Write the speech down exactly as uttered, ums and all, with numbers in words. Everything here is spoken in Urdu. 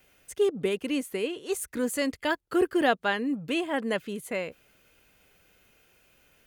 کی بیکری سے اس کروسینٹ کا کرکراپن بے حد نفیس ہے۔